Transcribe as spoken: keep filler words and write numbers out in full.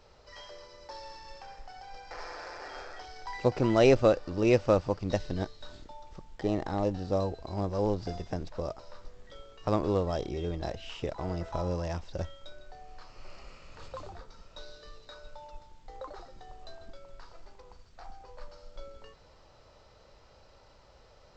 Fucking Leia, Leia for fucking definite. Fucking Ali does all, all of all of the defense, but I don't really like you doing that shit, only if I really have to.